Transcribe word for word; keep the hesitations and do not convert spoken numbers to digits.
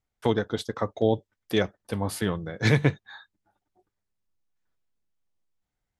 省略して書こうってやってますよね。